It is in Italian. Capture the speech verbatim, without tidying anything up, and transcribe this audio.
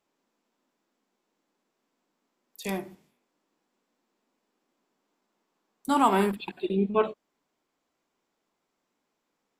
Sì. No, no, ma infatti l'importante